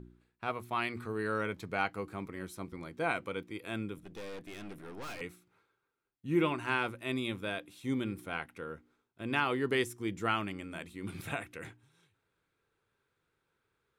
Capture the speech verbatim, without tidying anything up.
have a fine career at a tobacco company or something like that. But at the end of the day, at the end of your life, you don't have any of that human factor. And now you're basically drowning in that human factor.